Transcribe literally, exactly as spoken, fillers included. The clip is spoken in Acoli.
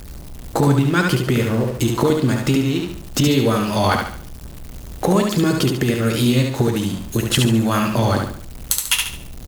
Kodi ma kipito i koc matidi tye i wang ot. Koc ma kipito iye kodi ocung i wang ot.